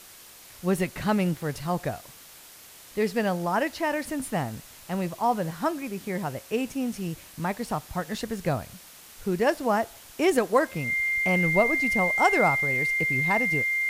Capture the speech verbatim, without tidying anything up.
Was it coming for telco? There's been a lot of chatter since then, and we've all been hungry to hear how the A T and T Microsoft partnership is going. Who does what? Is it working? And what would you tell other operators if you had to do it?